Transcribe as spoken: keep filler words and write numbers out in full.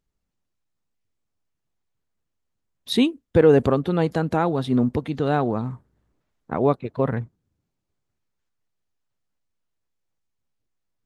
Sí, pero de pronto no hay tanta agua, sino un poquito de agua, agua que corre.